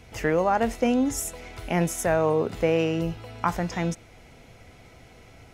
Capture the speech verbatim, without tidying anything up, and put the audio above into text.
through a lot of things, and so they oftentimes